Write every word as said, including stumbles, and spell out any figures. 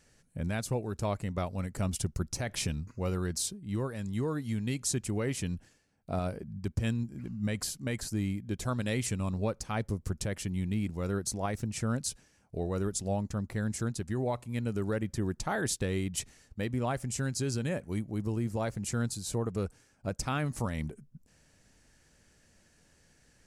And that's what we're talking about when it comes to protection, whether it's your and your unique situation uh, depend makes makes the determination on what type of protection you need, whether it's life insurance or whether it's long-term care insurance. If you're walking into the ready-to-retire stage, maybe life insurance isn't it. We we believe life insurance is sort of a, a time frame.